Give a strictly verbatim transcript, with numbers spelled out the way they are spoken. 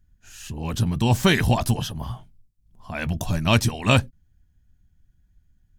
说这么多废话做什么？还不快拿酒来！